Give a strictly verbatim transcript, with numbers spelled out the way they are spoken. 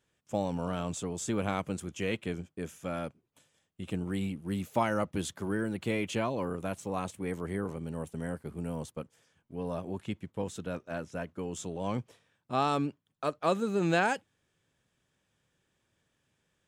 follow him around. So we'll see what happens with Jake if if uh, he can re re fire up his career in the K H L, or that's the last we ever hear of him in North America. Who knows? But we'll uh, we'll keep you posted as, as that goes along. Um, other than that,